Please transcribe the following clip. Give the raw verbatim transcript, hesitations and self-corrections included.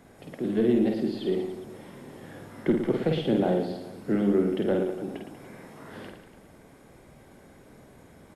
it was very necessary to professionalize rural development.